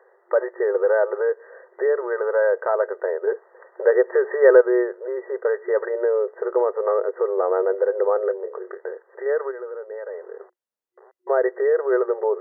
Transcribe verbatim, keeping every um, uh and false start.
பரீட்சை எழுதுற அல்லது தேர்வு எழுதுற காலகட்டம் இது. இந்த ஹெச்எஸ்சி அல்லது விசி பரீட்சை அப்படின்னு சுருக்கமாக சொன்னா சொல்லலாம். வேணாம், இந்த ரெண்டு மாநிலங்களையும் குறிப்பிட்டு தேர்வு எழுதுற நேரம் இது. மாதிரி தேர்வு எழுதும் போது